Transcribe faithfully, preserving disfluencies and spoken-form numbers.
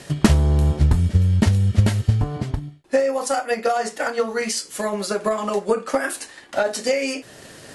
Hey, what's happening guys? Daniel Rees from Zebrano Woodcraft. Uh, today